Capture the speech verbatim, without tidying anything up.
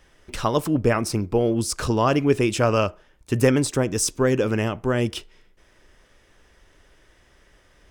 Colourful bouncing balls colliding with each other to demonstrate the spread of an outbreak.